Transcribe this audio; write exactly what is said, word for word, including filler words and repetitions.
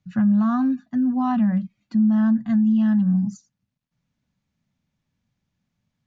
from land and water to man and the animals.